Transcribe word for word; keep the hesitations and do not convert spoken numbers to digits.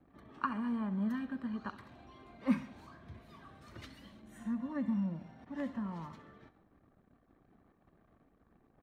あ、いやいや、狙い方下手すごい、でも取れた。